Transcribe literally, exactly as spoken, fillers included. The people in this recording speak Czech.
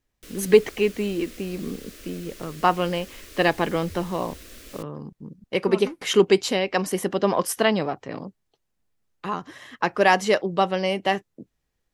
zbytky té bavlny, teda pardon, toho, um, jakoby těch šlupiček a musí se potom odstraňovat, jo. A akorát, že u bavlny ta,